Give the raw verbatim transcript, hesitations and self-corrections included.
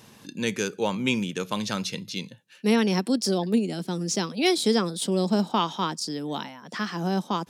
那个往命理的方向前进。没有，你还不止往命理的方向，因为学长除了会画画之外啊，他还会画